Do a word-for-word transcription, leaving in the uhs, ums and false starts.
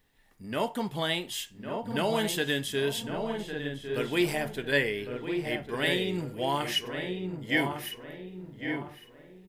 No complaints, no, complaints, no incidences, no, no incidences, but we have today but we have a brainwashed youth.